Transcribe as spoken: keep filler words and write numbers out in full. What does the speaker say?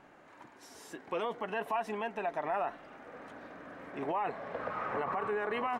podemos perder fácilmente la carnada. Igual, en la parte de arriba